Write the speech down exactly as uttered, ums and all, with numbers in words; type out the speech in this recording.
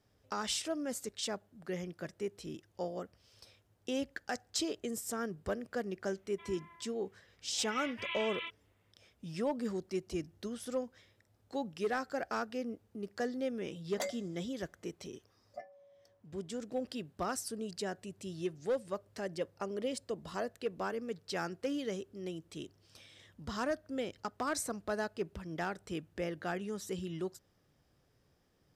आश्रम में शिक्षा ग्रहण करते थे और एक अच्छे इंसान बनकर निकलते थे जो शांत और योग्य होते थे, दूसरों को गिराकर आगे निकलने में यकीन नहीं रखते थे। बुजुर्गों की बात सुनी जाती थी। ये वो वक्त था जब अंग्रेज तो भारत के बारे में जानते ही रहे नहीं थे। भारत में अपार संपदा के भंडार थे। बैलगाड़ियों से ही लोग